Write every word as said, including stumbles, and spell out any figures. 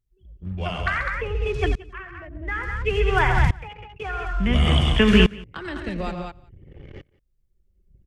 Wow. I think it's on the nasty left. Thank you. This is delete. I'm just gonna go out.